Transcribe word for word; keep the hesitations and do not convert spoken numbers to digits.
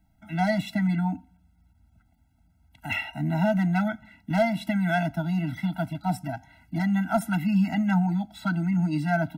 لا يشتمل أن هذا النوع لا يشتمل على تغيير الخلقة قصدا، لأن الأصل فيه أنه يقصد منه إزالة